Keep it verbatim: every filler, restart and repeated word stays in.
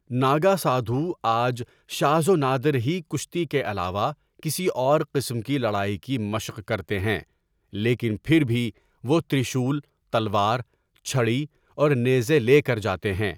ناگا سادھو آج شاذ و نادر ہی کشتی کے علاوہ کسی اور قسم کی لڑائی کی مشق کرتے ہیں، لیکن پھر بھی وہ ترشول، تلوار، چھڑی اور نیزے لے کر جاتے ہیں۔